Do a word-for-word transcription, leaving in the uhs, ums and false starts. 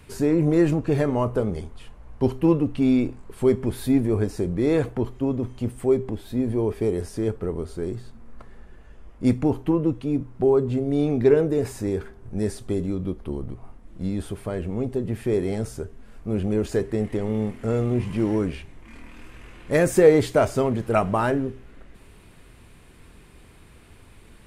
vocês, mesmo que remotamente, por tudo que foi possível receber, por tudo que foi possível oferecer para vocês e por tudo que pôde me engrandecer nesse período todo. E isso faz muita diferença nos meus setenta e um anos de hoje. Essa é a estação de trabalho